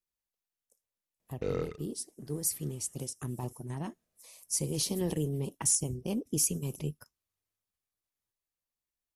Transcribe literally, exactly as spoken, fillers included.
Al primer pis, dues finestres amb balconada segueixen el ritme ascendent i simètric.